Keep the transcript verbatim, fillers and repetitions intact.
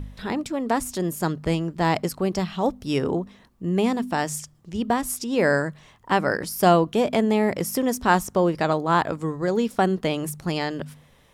Time to invest in something that is going to help you manifest the best year ever. So get in there as soon as possible. We've got a lot of really fun things planned.